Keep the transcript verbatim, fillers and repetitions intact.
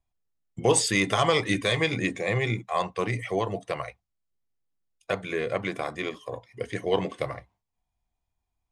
بص، يتعمل يتعمل يتعمل عن طريق حوار مجتمعي. قبل قبل تعديل القرار يبقى في حوار مجتمعي.